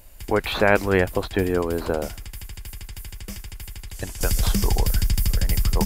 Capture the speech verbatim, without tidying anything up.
which sadly F L Studio is uh, infamous for, for any pro